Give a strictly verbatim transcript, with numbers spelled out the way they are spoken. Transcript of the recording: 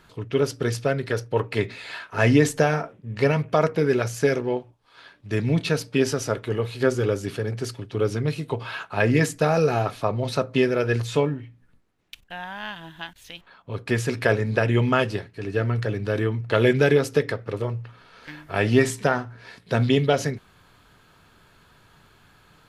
culturas prehispánicas, porque ahí está gran parte del acervo de muchas piezas arqueológicas de las diferentes culturas de México. Ahí está la famosa Piedra del Sol, Ah, ajá, sí. o que es el calendario maya, que le llaman calendario, calendario azteca, perdón. Ahí Ujú. está. También vas a